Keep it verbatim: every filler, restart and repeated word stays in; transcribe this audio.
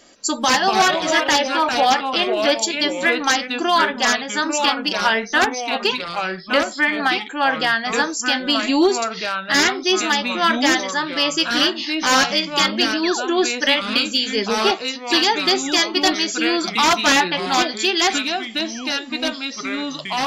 So biowar is a type of war in which different microorganisms can be altered. Okay, different microorganisms can be used, and this microorganism basically uh, it can be used to spread diseases. Okay, so yes, this can be the misuse of biotechnology. Let's